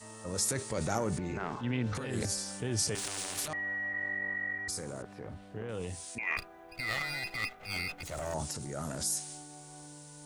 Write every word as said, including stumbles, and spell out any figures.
realistic, but that would be. No. You mean Biz? Biz say no. Say that too. Really? At all, to be honest.